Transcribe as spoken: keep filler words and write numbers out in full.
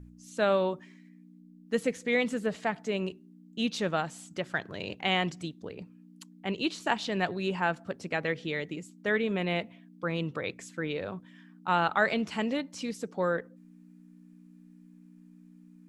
So this experience is affecting each of us differently and deeply. And each session that we have put together here, these thirty minute brain breaks for you, uh, are intended to support